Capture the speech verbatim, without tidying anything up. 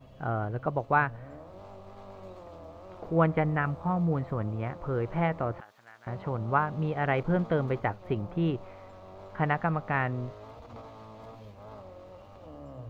เอ่อแล้วก็บอกว่าควรจะนำข้อมูลส่วนนี้เผยแพร่ต่อสาธารณชนว่ามีอะไรเพิ่มเติมไปจากสิ่งที่คณะกรรมการ